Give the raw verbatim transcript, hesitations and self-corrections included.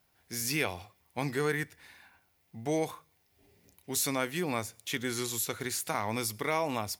сделал. Он говорит, Бог усыновил нас через Иисуса Христа. Он избрал нас